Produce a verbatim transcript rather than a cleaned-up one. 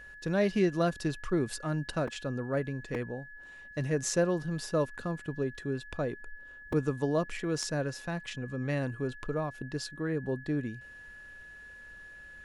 Tonight he had left his proofs untouched on the writing table, and had settled himself comfortably to his pipe, with the voluptuous satisfaction of a man who has put off a disagreeable duty.